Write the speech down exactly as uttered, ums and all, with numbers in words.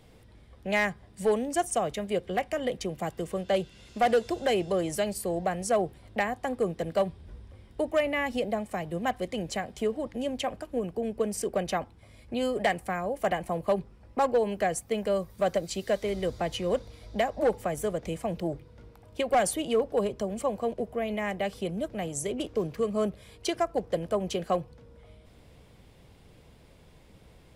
Nga vốn rất giỏi trong việc lách các lệnh trừng phạt từ phương Tây và được thúc đẩy bởi doanh số bán dầu đã tăng cường tấn công. Ukraine hiện đang phải đối mặt với tình trạng thiếu hụt nghiêm trọng các nguồn cung quân sự quan trọng như đạn pháo và đạn phòng không, bao gồm cả Stinger và thậm chí cả tên lửa Patriot đã buộc phải rơi vào thế phòng thủ. Hiệu quả suy yếu của hệ thống phòng không Ukraine đã khiến nước này dễ bị tổn thương hơn trước các cuộc tấn công trên không.